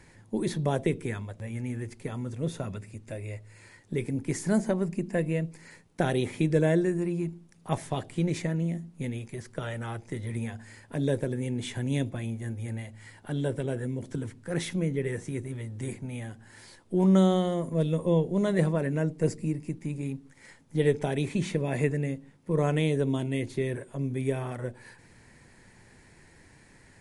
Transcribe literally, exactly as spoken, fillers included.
वो इस बातें क़यामत है, यानी क़यामत ਨੂੰ साबित किया गया है। लेकिन किस तरह साबित किया गया? तारीखी दलाइल के जरिए, आफाकी निशानियाँ, यानी कि इस कायनात से जड़ियाँ अल्लाह ताला दी निशानियाँ पाई जांदियां ने, अल्लाह ताला दे मुख्तलिफ करिश्मे जिहड़े असीं इहदे विच देखने आ उन्हां वल्लों उन्हां दे हवाले नाल तज़कीर की गई। जिहड़े तारीखी शवाहिद ने पुराने ज़माने च अंबिया